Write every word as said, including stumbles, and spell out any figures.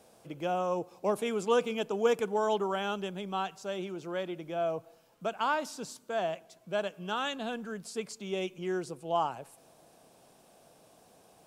to go. Or if he was looking at the wicked world around him, he might say he was ready to go. But I suspect that at nine hundred sixty-eight years of life,